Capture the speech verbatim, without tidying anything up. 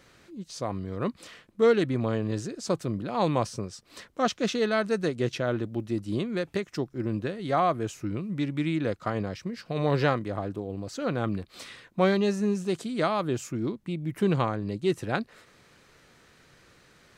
Hiç sanmıyorum. Böyle bir mayonezi satın bile almazsınız. Başka şeylerde de geçerli bu dediğim ve pek çok üründe yağ ve suyun birbiriyle kaynaşmış homojen bir halde olması önemli. Mayonezinizdeki yağ ve suyu bir bütün haline getiren